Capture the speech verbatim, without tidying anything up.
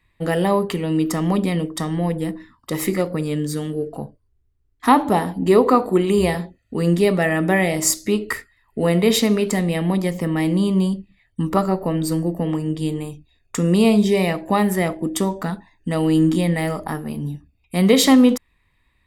angalau kilomita moja nukta moja utafika kwenye mzunguko. Hapa geuka kulia uingie barabara ya Speke, uendeshe mita mia moja themanini mpaka kwa mzunguko mwingine. Tumia njia ya kwanza ya kutoka na uingie Nile Avenue. Endesha mita